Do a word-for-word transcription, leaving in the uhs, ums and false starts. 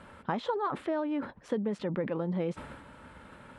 "I shall not fail you," said Mister Briggerland hastily.